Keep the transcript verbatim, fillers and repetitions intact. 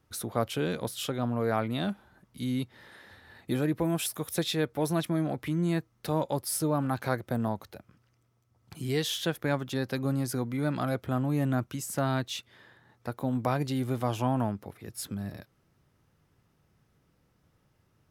słuchaczy, ostrzegam lojalnie i jeżeli pomimo wszystko chcecie poznać moją opinię, to odsyłam na Carpe Noctem. Jeszcze wprawdzie tego nie zrobiłem, ale planuję napisać taką bardziej wyważoną, powiedzmy,